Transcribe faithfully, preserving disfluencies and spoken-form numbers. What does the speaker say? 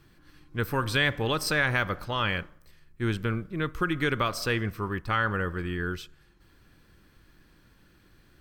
You know, for example, let's say I have a client who has been, you know, pretty good about saving for retirement over the years.